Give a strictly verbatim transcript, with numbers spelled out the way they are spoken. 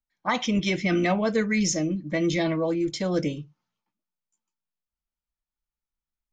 I can give him no other reason than general utility.